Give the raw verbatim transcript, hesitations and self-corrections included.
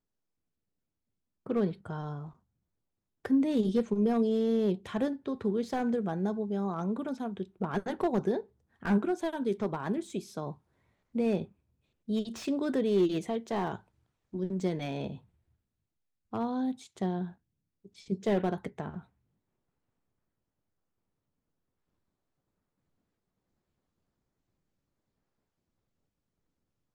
그러니까. 근데 이게 분명히 다른 또 독일 사람들 만나보면 안 그런 사람도 많을 거거든? 안 그런 사람들이 더 많을 수 있어. 근데 이 친구들이 살짝 문제네. 아, 진짜, 진짜 열받았겠다.